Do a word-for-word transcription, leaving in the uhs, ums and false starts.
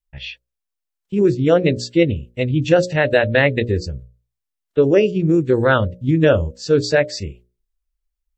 He was young and skinny, and he just had that magnetism. The way he moved around, you know, so sexy.